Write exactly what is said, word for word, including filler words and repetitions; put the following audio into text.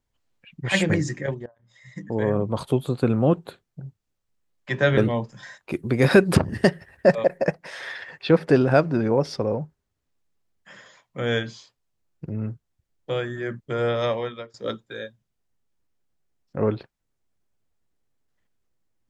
حاجة مش من بيزك أوي يعني. فاهم. ومخطوطة الموت. كتاب بل... الموتى. ك- بجد. اه. شفت الهبد بيوصل اهو. ماشي. مم. طيب آه، أقول لك سؤال تاني. قول لي.